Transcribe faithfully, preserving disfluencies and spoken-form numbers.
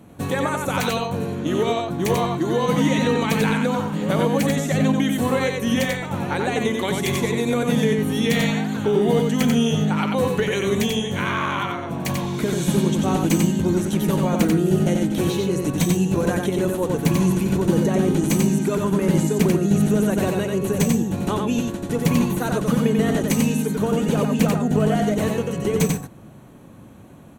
Kẹ́ má sá lọ, ìwọ ìwọ ìwọ orí ẹ̀ ló máa dáná. Ẹ̀wọ̀n bó ṣe ṣẹ́nu bí fúró ẹ̀ díẹ̀. Aláìníkan ṣe ṣe níná nílé díẹ̀. Owó ojú ni àbò bẹ̀rù ni. Cause there's so much poverty, police keeps on bothering me. Education is the key, but I can't afford the fees. People are dying disease, government is so at ease. Plus I got nothing to eat. I'm weak, defeat type of criminality. So calling Yahoo Yahoo, but at the end of the day